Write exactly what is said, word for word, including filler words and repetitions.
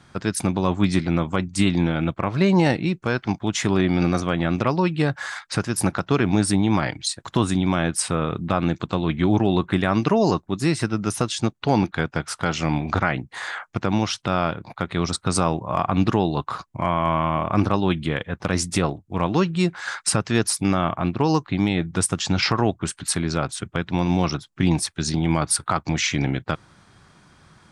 соответственно, была выделена в отдельное направление, и поэтому получила именно название андрология, соответственно, которой мы занимаемся. Кто занимается данной патологией, уролог или андролог, вот здесь это достаточно тонкая, так скажем, грань, потому что, как я уже сказал, андролог, андрология – это раздел урологии, соответственно, андролог имеет достаточно широкую специализацию, поэтому он может, в принципе, заниматься как мужчинами, так